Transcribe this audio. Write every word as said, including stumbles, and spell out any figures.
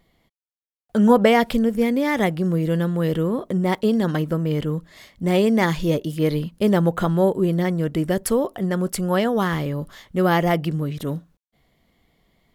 Ng'ombe ya kĩnuthia nĩ ya rangi mũirũ na mwerũ na ĩna maitho merũ na ĩna hĩa igĩrĩ. Ĩna mũkamo wĩna nyondo ithatũ na mũting'oe wayo nĩ wa rangi mũirũ.